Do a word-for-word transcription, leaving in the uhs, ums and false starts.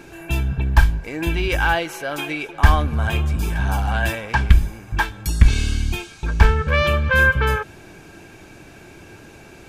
in the eyes of the Almighty High.